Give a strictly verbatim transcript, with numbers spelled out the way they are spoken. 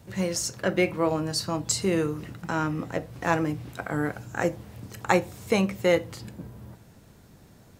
Plays a big role in this film too. Um, I, Adam, or I, I think that